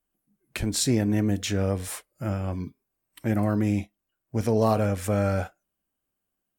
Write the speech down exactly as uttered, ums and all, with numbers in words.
can see an image of um, an army with a lot of uh,